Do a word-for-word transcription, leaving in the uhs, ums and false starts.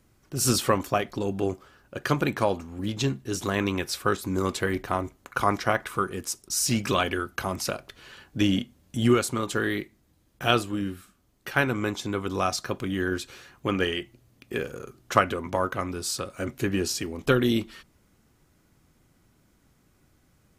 This is from Flight Global. A company called Regent is landing its first military con- contract for its Sea Glider concept. The U S military, as we've kind of mentioned over the last couple of years, when they uh, tried to embark on this uh, amphibious C one thirty,